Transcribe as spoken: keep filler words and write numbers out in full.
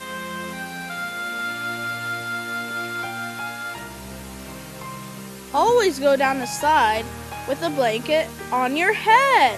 Always go down the slide with a blanket on your head.